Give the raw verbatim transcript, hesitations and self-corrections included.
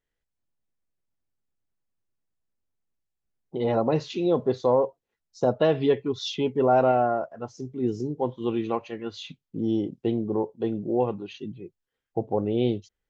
É, mas tinha, o pessoal. Você até via que os chips lá era, era simplesinho, enquanto os original tinha aqueles chips bem, gro- bem gordos, cheio de componentes.